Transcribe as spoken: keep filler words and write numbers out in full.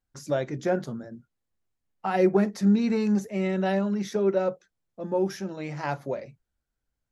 like a gentleman. I went to meetings and I only showed up emotionally halfway.